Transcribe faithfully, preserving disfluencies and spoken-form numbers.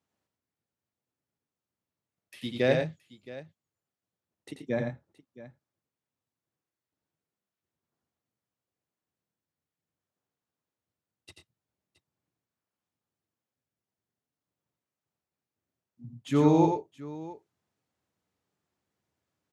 ठीक है, ठीक है, ठीक है, ठीक है। जो जो